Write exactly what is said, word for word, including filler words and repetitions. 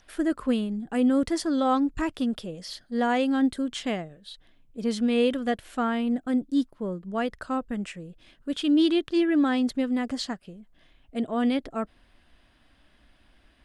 For the Queen, I notice a long packing case lying on two chairs. It is made of that fine, unequalled white carpentry which immediately reminds me of Nagasaki, and on it are